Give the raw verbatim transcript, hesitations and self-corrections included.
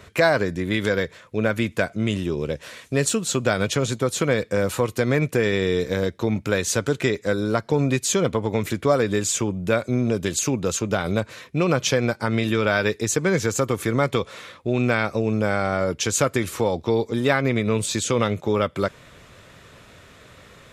cercare di vivere una vita migliore. Nel Sud Sudan c'è una situazione eh, fortemente eh, complessa, perché eh, la condizione proprio conflittuale del Sud, del Sud Sudan non accenna a migliorare, e sebbene sia stato firmato un una cessate il fuoco, gli animi non si sono ancora placati.